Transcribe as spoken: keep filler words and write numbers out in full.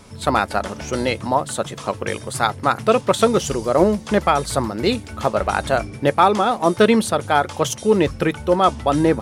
समाचारहरू सुन्ने म सचिव खकुरेलको साथमा। तर प्रसङ्ग सुरु गरौं नेपाल सम्बन्धी खबरबाट। नेपालमा अन्तरिम सरकार कसको नेतृत्वमा बन्ने